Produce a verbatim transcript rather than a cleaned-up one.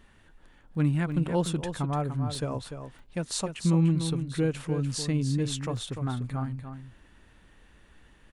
When he happened also to come out of himself, he had such moments of dreadful, insane mistrust of mankind.